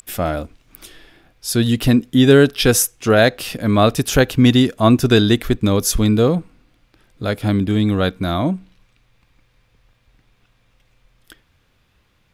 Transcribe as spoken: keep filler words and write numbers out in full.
file. So you can either just drag a multi-track MIDI onto the Liquid Notes window, like I'm doing right now.